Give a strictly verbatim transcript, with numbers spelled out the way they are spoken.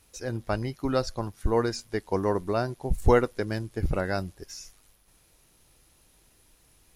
En panículas con flores de color blanco fuertemente fragantes.